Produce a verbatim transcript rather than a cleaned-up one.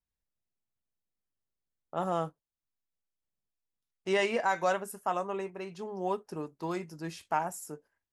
Aham. E aí, agora você falando, eu lembrei de um outro doido do espaço